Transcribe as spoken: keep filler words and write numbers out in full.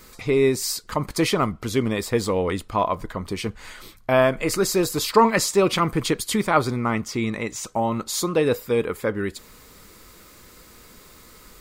his competition, I'm presuming it's his or he's part of the competition. Um, it's listed as the Strong as Steel Championships two thousand nineteen. It's on Sunday the third of February.